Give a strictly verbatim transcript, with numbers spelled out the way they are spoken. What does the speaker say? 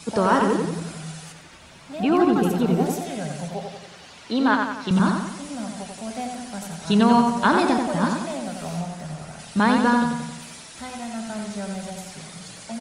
ことある？料理できる？今、暇？昨日、雨だった？毎晩